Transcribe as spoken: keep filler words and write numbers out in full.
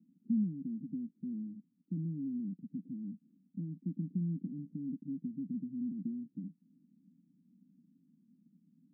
Tomorrow the day four. Familiar link to prepare, whilst he continued to unfold the papers given to him by the usher.